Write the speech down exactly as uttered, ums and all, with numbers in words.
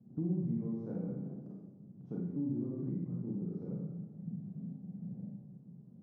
two zero seven, sorry, two zero three, not two zero seven.